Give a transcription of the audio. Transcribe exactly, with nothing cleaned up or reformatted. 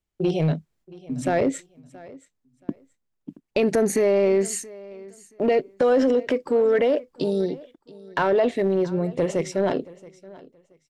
indígena, ¿sabes? Entonces, de todo eso es lo que cubre y habla el feminismo interseccional.